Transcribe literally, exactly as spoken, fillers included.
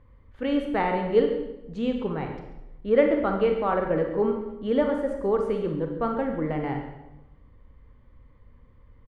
Free ஸ்பேரிங்கில் ஜியூகுமேட் இரண்டு பங்கேற்பாளர்களுக்கும் இலவச score செய்யும் நுட்பங்கள் உள்ளன.